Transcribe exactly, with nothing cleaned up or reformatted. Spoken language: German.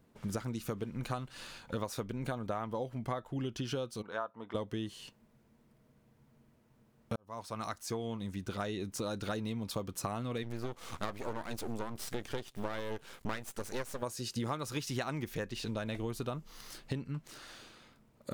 Sachen, die ich verbinden kann, äh, was verbinden kann. Und da haben wir auch ein paar coole T-Shirts. Und er hat mir, glaube ich, war auch so eine Aktion, irgendwie drei, drei nehmen und zwei bezahlen oder irgendwie so. Da habe ich auch noch eins umsonst gekriegt, weil meins, das erste, was ich, die haben das richtig ja angefertigt in deiner Größe dann, hinten.